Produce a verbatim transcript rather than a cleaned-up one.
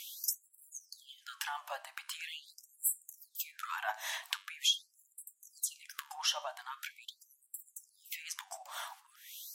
Do Trumpa debitiraju februara, dok bivši predsjednik pokušava da napravi